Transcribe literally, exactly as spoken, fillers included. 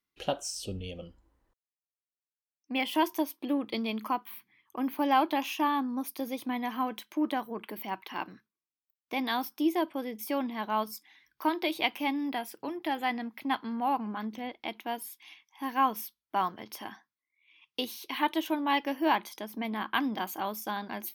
Platz zu nehmen. Mir schoss das Blut in den Kopf, und vor lauter Scham musste sich meine Haut puterrot gefärbt haben. Denn aus dieser Position heraus konnte ich erkennen, dass unter seinem knappen Morgenmantel etwas herausbaumelte. Ich hatte schon mal gehört, dass Männer anders aussahen als